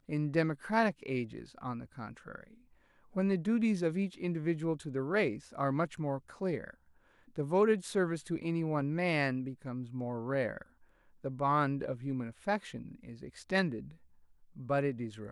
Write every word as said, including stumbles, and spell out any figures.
In democratic ages, on the contrary, when the duties of each individual to the race are much more clear, devoted service to any one man becomes more rare. The bond of human affection is extended, but it is rare.